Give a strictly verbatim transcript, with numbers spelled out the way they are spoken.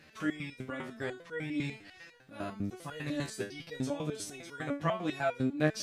Prix, the Rover Grand Prix, um, the finance, the deacons, all those things. We're going to probably have the next